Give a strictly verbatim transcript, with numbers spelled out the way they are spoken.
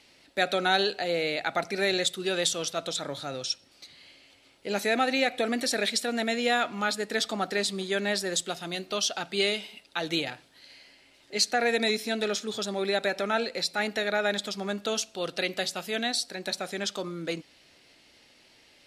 peatonal eh, a partir del estudio de esos datos arrojados. En la Ciudad de Madrid actualmente se registran de media más de tres coma tres millones de desplazamientos a pie al día. Esta red de medición de los flujos de movilidad peatonal está integrada en estos momentos por treinta estaciones, treinta estaciones con veinte.